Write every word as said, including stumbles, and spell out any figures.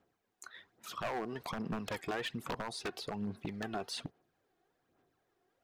Frauen konnten unter gleichen Voraussetzungen wie Männer zu